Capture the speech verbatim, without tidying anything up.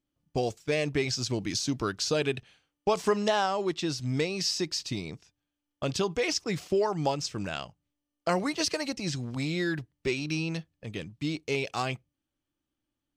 Both fan bases will be super excited. But from now, which is May sixteenth, until basically four months from now, are we just going to get these weird baiting, again, B A I